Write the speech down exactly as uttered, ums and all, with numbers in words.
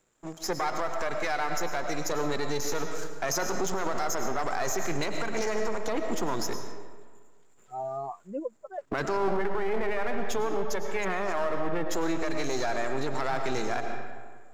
से बात बात करके आराम से कहते कि चलो मेरे देश चलो, ऐसा तो कुछ मैं बता सकता था। अब ऐसे किडनैप करके ले जाएंगे तो मैं क्या ही पूछूंगा उनसे। मैं तो मेरे को यही लग रहा है ना कि चोर उचक्के हैं और मुझे चोरी करके ले जा रहे हैं, मुझे भगा के ले जा रहे हैं।